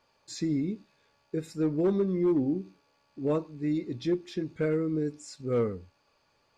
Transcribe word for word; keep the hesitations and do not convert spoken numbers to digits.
See if the woman knew what the Egyptian pyramids were.